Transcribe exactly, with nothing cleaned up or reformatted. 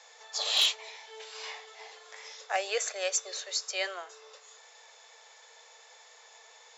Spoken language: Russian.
А если я снесу стену?